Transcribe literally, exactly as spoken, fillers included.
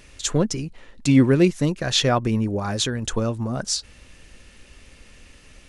twenty. Do you really think I shall be any wiser in twelve months?